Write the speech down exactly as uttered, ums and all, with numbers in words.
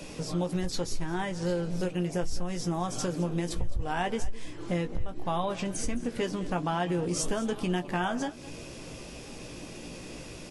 os movimentos sociais, as organizações nossas, movimentos populares, é, pela qual a gente sempre fez um trabalho estando aqui na casa.